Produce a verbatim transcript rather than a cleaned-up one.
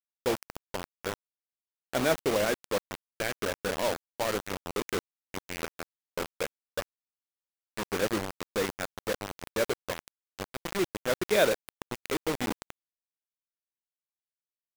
And that's the way I look at it. I say, oh, part of the religion is that everyone would say have to get together. You have to get it.